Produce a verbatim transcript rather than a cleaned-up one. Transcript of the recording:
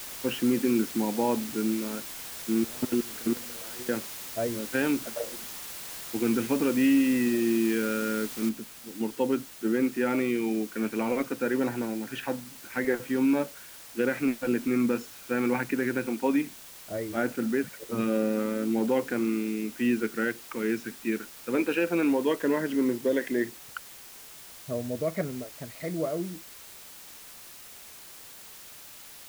نخش ميتنجز مع بعض، نعمل كلمات دعائيه. ايوه فاهم. وكنت الفتره دي آه، كنت مرتبط ببنت يعني، وكانت العلاقه تقريبا احنا ما فيش حد حاجه في يومنا غير احنا الاتنين بس، فاهم. الواحد كده كده كان فاضي ايوه قاعد في البيت. آه، الموضوع كان فيه ذكريات كويسه كتير. طب انت شايف ان الموضوع كان وحش بالنسبه لك ليه؟ هو الموضوع كان كان حلو قوي